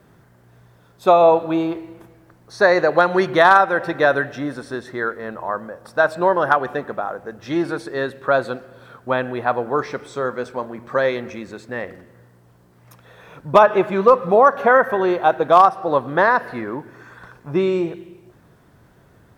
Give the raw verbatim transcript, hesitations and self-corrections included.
So we say that when we gather together, Jesus is here in our midst. That's normally how we think about it, that Jesus is present when we have a worship service, when we pray in Jesus' name. But if you look more carefully at the Gospel of Matthew, the